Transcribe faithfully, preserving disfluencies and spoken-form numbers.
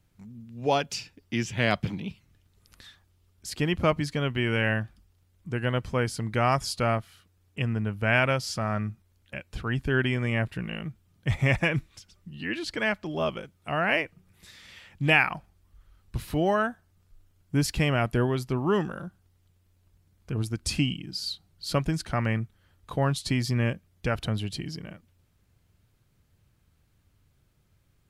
what is happening? Skinny Puppy's going to be there. They're going to play some goth stuff in the Nevada sun at three thirty in the afternoon. And you're just going to have to love it. All right? Now, before this came out, there was the rumor. There was the tease. Something's coming. Korn's teasing it. Deftones are teasing it.